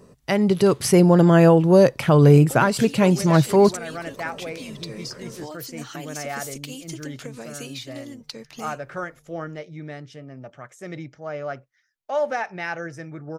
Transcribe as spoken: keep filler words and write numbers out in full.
ended up seeing one of my old work colleagues. I actually came to my forty. When I run it that way, it decreases for safety when I add in the injury concerns and uh, the current form that you mentioned and the proximity play. Like, all that matters and would work.